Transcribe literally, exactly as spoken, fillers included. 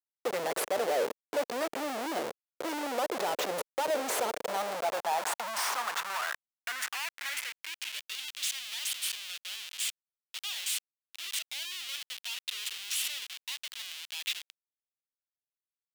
The next getaway. Like European Union, premium luggage options, buttery soft tongue and butter bags, and so much more. And it's all priced at fifty to eighty percent less than similar brands. Plus, it's only one of the factories that you save in Epica manufacturing.